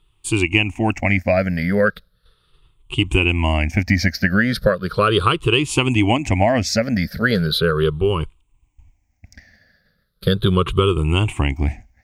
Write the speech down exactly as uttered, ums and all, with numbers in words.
This is again four twenty-five in New York. Keep that in mind. fifty-six degrees, partly cloudy. High today, seventy-one. Tomorrow, seventy-three in this area. Boy, can't do much better than that, frankly.